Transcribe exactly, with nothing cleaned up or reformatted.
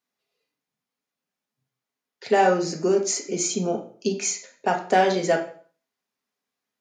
Klaus Götze et Simon Hix partagent les